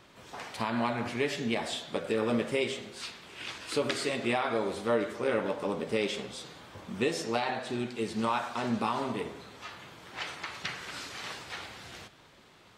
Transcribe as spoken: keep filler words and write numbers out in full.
Time-honored tradition, yes, but there are limitations. Silva Santiago was very clear about the limitations. This latitude is not unbounded.